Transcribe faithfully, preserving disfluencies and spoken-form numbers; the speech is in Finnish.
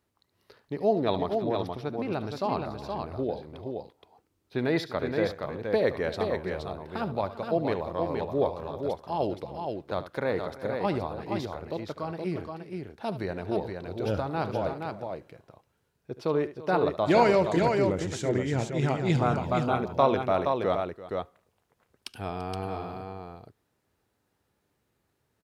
niin ongelmaksi muodostuu se, että millä me saadaan sinne huoltoon. Sinne iskarin tehtaille. P G sanoi vielä, että hän vaikka omilla rahoilla vuokraa tästä auton täältä Kreikasta ja ajaa ne iskarit. Ottakaa ne irti. Hän vie ne huoltoon, jos tää näin vaikeaa. Että se oli tällä tasolla. Joo, joo, joo, joo. Siis se oli ihan, ihan, ihan. Mä en nähnyt tallipäällikköä.